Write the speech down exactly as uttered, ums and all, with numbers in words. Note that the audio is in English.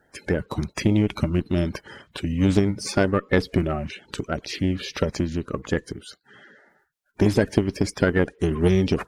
to their continued commitment to using cyber espionage to achieve strategic objectives. These activities target a range of